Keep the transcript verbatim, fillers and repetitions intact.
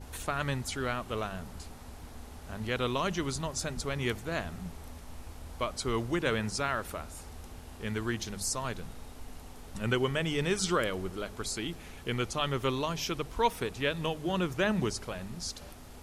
famine throughout the land. And yet Elijah was not sent to any of them, but to a widow in Zarephath, in the region of Sidon. And there were many in Israel with leprosy in the time of Elisha the prophet, yet not one of them was cleansed,